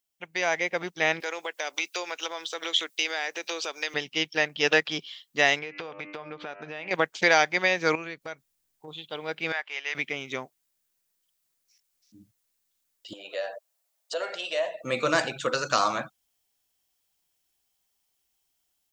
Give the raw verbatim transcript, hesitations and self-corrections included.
Trip पे आगे कभी प्लान करूं, बट अभी तो मतलब हम सब लोग छुट्टी में आए थे तो सबने मिलके ही प्लान किया था कि जाएंगे, तो अभी तो हम लोग साथ में जाएंगे, बट फिर आगे मैं जरूर एक बार कोशिश करूंगा कि मैं अकेले भी कहीं जाऊं। ठीक है, चलो ठीक है, मेरे को ना एक छोटा सा काम है।